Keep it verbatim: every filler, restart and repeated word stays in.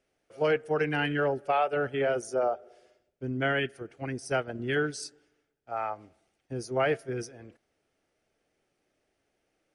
Floyd, forty-nine-year-old father. He has uh, been married for twenty-seven years. Um, his wife is in